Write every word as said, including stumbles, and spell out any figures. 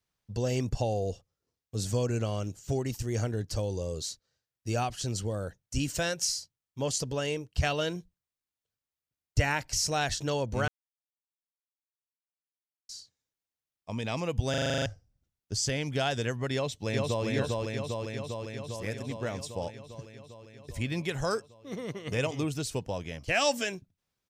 blame poll was voted on forty-three hundred Tolos. The options were defense, most to blame, Kellen, Dak slash Noah Brown. I mean, I'm going to blame the same guy that everybody else blames all year. It's Anthony Brown's fault. If he didn't get hurt, they don't lose this football game. Kelvin.